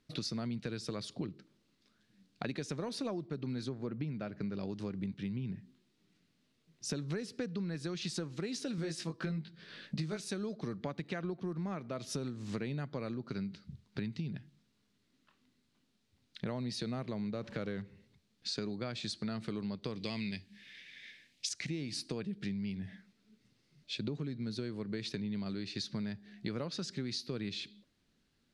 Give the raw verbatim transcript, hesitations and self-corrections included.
să n-am interes să-L ascult. Adică să vreau să-L aud pe Dumnezeu vorbind, dar când îl aud vorbind prin mine. Să-L vezi pe Dumnezeu și să vrei să-L vezi făcând diverse lucruri, poate chiar lucruri mari, dar să-L vrei neapărat lucrând prin tine. Era un misionar la un moment dat care se ruga și spunea în felul următor: Doamne, scrie istorie prin mine. Și Duhul lui Dumnezeu îi vorbește în inima lui și spune: eu vreau să scriu istorie și